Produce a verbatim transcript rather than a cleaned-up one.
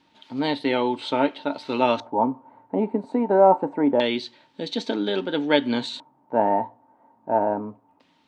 And there's the old site, that's the last one. And you can see that after three days there's just a little bit of redness there. Um,